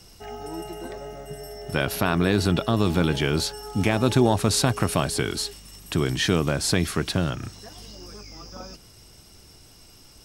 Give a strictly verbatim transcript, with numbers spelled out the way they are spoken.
Their families and other villagers gather to offer sacrifices to ensure their safe return.